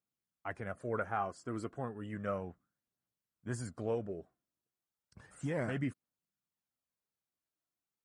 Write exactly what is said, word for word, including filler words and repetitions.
I can afford a house. There was a point where, you know, this is global. Yeah. Maybe